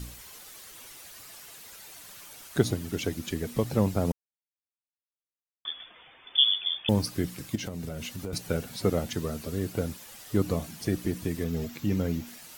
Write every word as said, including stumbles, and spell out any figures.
Köszönjük a segítséget Patreon támogatóknak. Conscript, Kis András, Dexter, Szörácsi Bálta Réten, Joda, cé pé té Genyó, Kínai,